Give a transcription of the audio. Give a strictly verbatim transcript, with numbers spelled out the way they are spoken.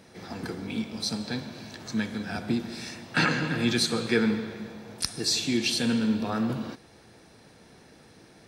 hunk of meat or something to make them happy. And he just got given this huge cinnamon bun.